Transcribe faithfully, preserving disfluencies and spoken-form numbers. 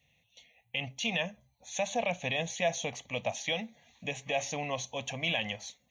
En China se hace referencia a su explotación desde hace unos ocho mil años.